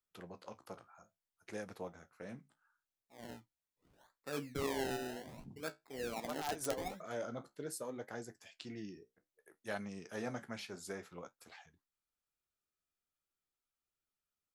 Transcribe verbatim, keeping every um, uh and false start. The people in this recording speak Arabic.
اضطرابات اكتر هتلاقيها بتواجهك، فاهم؟ طيب لك انا عايز أقول... انا كنت لسه اقول لك عايزك تحكي لي يعني ايامك ماشيه ازاي في الوقت الحالي.